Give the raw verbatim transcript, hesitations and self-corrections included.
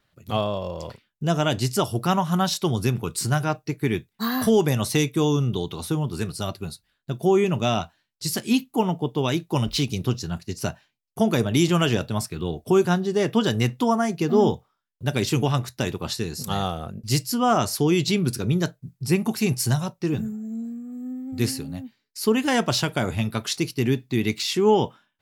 あだから実は他の話とも全部これつながってくる。神戸の正教運動とかそういうものと全部つながってくるんです。だこういうのが実はいっこのことはいっこの地域に閉じてなくて、実は今回今リージョンラジオやってますけど、こういう感じで当時はネットはないけど、うん、なんか一緒にご飯食ったりとかしてですね、実はそういう人物がみんな全国的につながってるんですよね。それがやっぱ社会を変革してきてるっていう歴史を